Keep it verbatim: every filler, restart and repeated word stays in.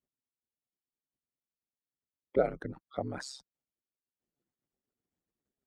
Claro que no, jamás.